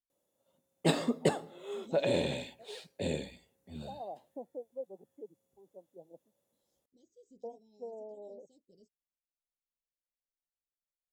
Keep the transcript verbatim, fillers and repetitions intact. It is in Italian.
Eh, eh, eh. Eh, vedo che ti rispondi ampiamente. Ma sì, si trova, si trova un Perché sacco adesso.